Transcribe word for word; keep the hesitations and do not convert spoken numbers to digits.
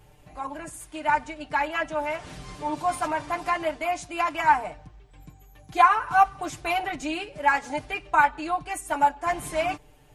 कांग्रेस की राज्य इकाइयां जो है उनको समर्थन का निर्देश दिया गया है। क्या अब पुष्पेंद्र जी राजनीतिक पार्टियों के समर्थन से